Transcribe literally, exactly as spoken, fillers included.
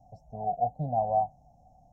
to Okinawa